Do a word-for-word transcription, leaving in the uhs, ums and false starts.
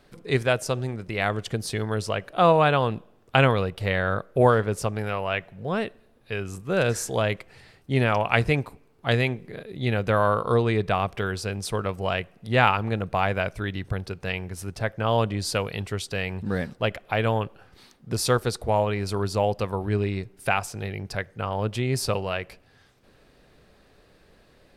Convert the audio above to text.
If that's something that the average consumer is like, oh, I don't, I don't really care. Or if it's something they're like, what is this? Like, you know, I think, I think, you know, there are early adopters and sort of like, yeah, I'm going to buy that three D printed thing because the technology is so interesting. Right. Like I don't, the surface quality is a result of a really fascinating technology. So like,